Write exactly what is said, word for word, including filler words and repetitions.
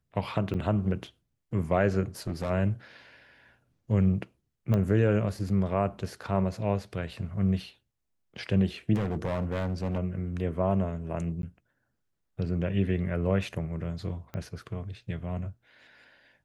auch Hand in Hand mit weise zu sein. Und man will ja aus diesem Rad des Karmas ausbrechen und nicht ständig wiedergeboren werden, sondern im Nirvana landen. Also in der ewigen Erleuchtung oder so heißt das, glaube ich, Nirvana.